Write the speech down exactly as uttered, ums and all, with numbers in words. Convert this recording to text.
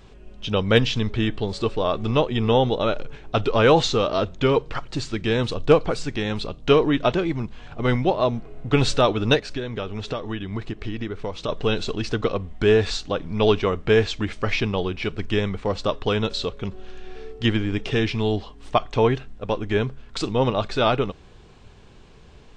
you know, mentioning people and stuff like that. They're not your normal. I, mean, I, I also I don't practice the games. I don't practice the games. I don't read. I don't even. I mean, what I'm going to start with the next game, guys. I'm going to start reading Wikipedia before I start playing it. So at least I've got a base like knowledge or a base refresher knowledge of the game before I start playing it. So I can give you the occasional factoid about the game. Because at the moment, like I say, I don't know.